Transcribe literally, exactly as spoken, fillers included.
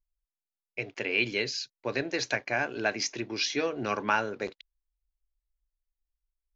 Entre elles podem destacar la distribució normal vectorial.